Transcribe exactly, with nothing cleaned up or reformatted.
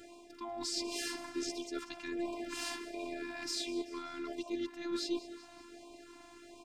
pense, des équipes africaines, et sur leur vitalité aussi.